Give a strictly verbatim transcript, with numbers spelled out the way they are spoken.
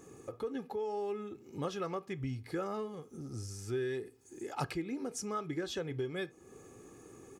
קודם כל, מה שלמדתי בעיקר זה הכלים עצמם, בגלל שאני באמת